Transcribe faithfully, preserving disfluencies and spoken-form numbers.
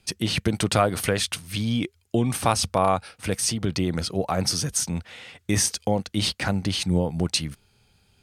ich bin total geflasht, wie unfassbar flexibel D M S O einzusetzen ist und ich kann dich nur motivieren.